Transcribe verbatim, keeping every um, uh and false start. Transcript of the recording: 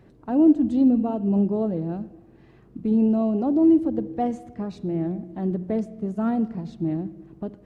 I want to dream about Mongolia being known not only for the best cashmere and the best designed cashmere, but